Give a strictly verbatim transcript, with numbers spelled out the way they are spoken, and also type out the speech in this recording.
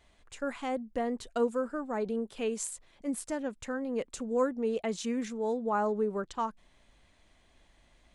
her head bent over her writing case instead of turning it toward me as usual while we were talking.